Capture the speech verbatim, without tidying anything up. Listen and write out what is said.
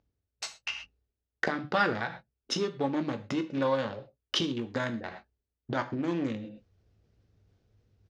Kampala tye boma madit loyo ki Uganda dok nonge